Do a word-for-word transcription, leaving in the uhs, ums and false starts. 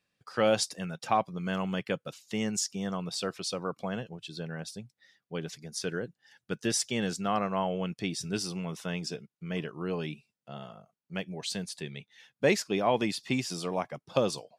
crust and the top of the mantle make up a thin skin on the surface of our planet, which is interesting way to consider it. But this skin is not an all one piece, and this is one of the things that made it really uh, make more sense to me. Basically, all these pieces are like a puzzle,